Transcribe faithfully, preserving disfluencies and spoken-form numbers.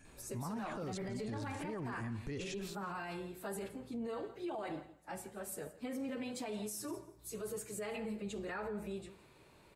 excepcional. Na verdade, ele não vai tratar, ele vai fazer com que não piore a situação. Resumidamente é isso. Se vocês quiserem, de repente eu gravo um vídeo